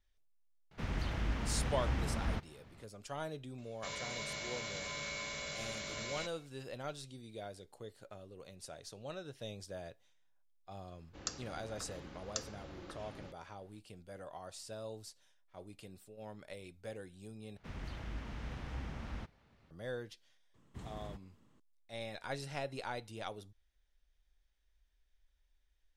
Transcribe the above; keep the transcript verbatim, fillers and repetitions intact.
sparked this idea because I'm trying to do more. I'm trying to explore more. And one of the, and I'll just give you guys a quick uh, little insight. So one of the things that, um, you know, as I said, my wife and I we were talking about how we can better ourselves, how we can form a better union, marriage. Um, and I just had the idea. I was